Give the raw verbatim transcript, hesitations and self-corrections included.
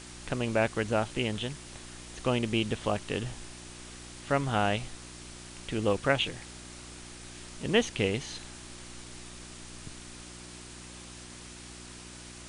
coming backwards off the engine, it's going to be deflected from high to low pressure. In this case,